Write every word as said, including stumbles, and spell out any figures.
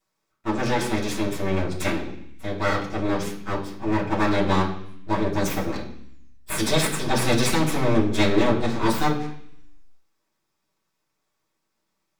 Powyżej sześćdziesiąt minut temu. Jakby aktywność umiarkowana była, była intensywna. trzydzieści do sześćdziesięciu minut dziennie u tych osób